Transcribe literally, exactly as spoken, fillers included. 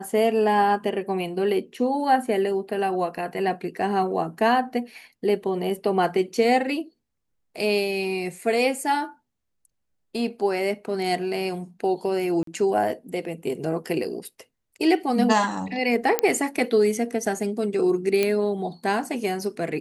hacerla, te recomiendo lechuga, si a él le gusta el aguacate, le aplicas aguacate, le pones tomate cherry, eh, fresa y puedes ponerle un poco de uchuva dependiendo de lo que le guste. Y le pones una Dale. vinagreta, que esas que tú dices que se hacen con yogur griego o mostaza, y quedan súper ricas.